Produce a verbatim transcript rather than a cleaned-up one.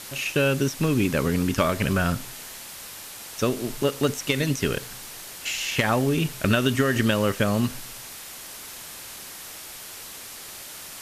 watch uh, this movie that we're going to be talking about. So let, let's get into it, shall we? Another George Miller film.